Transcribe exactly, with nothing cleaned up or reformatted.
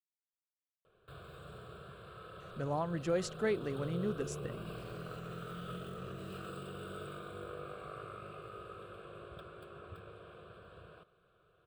Milon rejoiced greatly when he knew this thing.